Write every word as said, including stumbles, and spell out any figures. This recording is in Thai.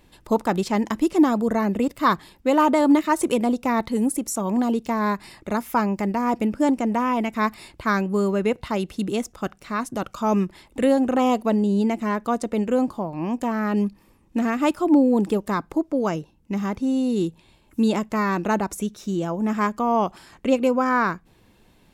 พบกับดิฉันอภิคณาบุราริศค่ะเวลาเดิมนะคะ สิบเอ็ดนาฬิกา ถึง สิบสองนาฬิกา รับฟังกันได้เป็นเพื่อนกันได้นะคะทาง ดับเบิลยู ดับเบิลยู ดับเบิลยู ดอท ไทย พี บี เอส พอดแคสต์ ดอท คอม เรื่องแรกวันนี้นะคะก็จะเป็นเรื่องของการนะคะให้ข้อมูลเกี่ยวกับผู้ป่วยนะคะที่มีอาการระดับสีเขียวนะคะก็เรียกได้ว่า